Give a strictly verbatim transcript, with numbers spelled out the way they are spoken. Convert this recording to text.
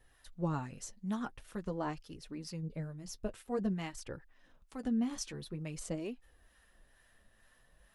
Wise, not for the lackeys, resumed Aramis, but for the master. For the masters, we may say.